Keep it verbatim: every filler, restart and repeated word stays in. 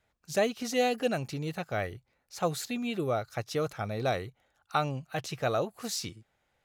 जायखिजाया गोनांथिनि थाखाय सावस्रि मिरुआ खाथियाव थानायलाय आं आथिखालाव खुसि।